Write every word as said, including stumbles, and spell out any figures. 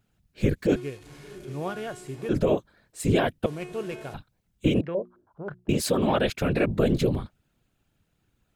ᱦᱤᱨᱠᱟᱹ ᱜᱮ ᱱᱚᱣᱟ ᱨᱮᱭᱟᱜ ᱥᱤᱵᱤᱞ ᱫᱚ ᱥᱤᱭᱟ ᱴᱚᱢᱮᱴᱳ ᱞᱮᱠᱟ ᱾ ᱤᱧ ᱫᱚ ᱟᱨ ᱛᱤᱥ ᱦᱚᱸ ᱱᱚᱣᱟ ᱨᱮᱥᱴᱩᱨᱮᱱᱴ ᱨᱮ ᱵᱟᱹᱧ ᱡᱚᱢᱟ ᱾